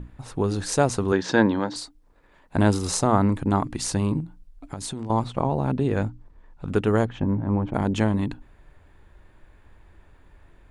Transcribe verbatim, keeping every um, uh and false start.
was excessively sinuous, and as the sun could not be seen, I soon lost all idea of the direction in which I journeyed.